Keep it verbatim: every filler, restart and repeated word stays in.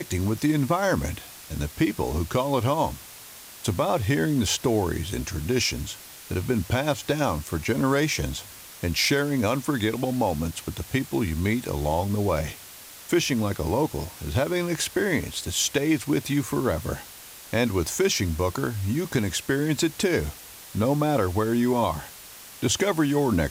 connecting with the environment and the people who call it home. It's about hearing the stories and traditions that have been passed down for generations and sharing unforgettable moments with the people you meet along the way. Fishing like a local is having an experience that stays with you forever. And with Fishing Booker, you can experience it too, no matter where you are. Discover your next